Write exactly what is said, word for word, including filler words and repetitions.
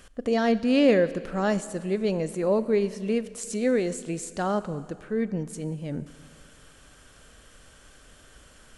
But the idea of the price of living as the Orgreaves lived seriously startled the prudence in him.